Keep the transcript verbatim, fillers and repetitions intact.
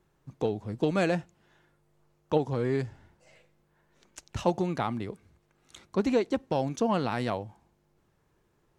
告佢，告咩咧？告佢偷工減料，嗰啲嘅一磅裝嘅奶油